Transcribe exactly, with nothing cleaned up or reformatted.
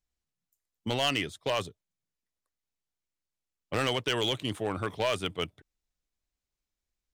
Melania's closet. I don't know what they were looking for in her closet, but